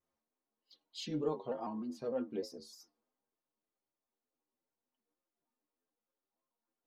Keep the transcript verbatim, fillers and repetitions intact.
She broke her arm in several places.